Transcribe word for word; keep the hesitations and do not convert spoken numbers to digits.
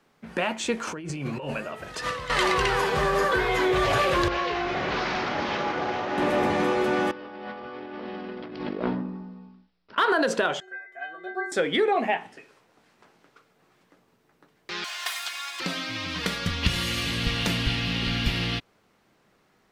batshit crazy moment of it. I'm the Nostalgia Critic, I remember, so you don't have to.